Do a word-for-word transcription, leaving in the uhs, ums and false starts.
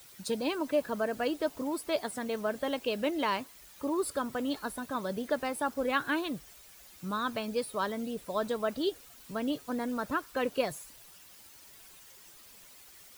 जॾहिं मूंखे ख़बर पई त क्रूज़ ते असांजे वरितल केबिन लाइ क्रूज़ कंपनी असां खां वधीक पैसा फुरिया आहिनि, मां पंहिंजे सुवालनि जी फ़ौज वठी वञी उन्हनि मथां कड़कियसि।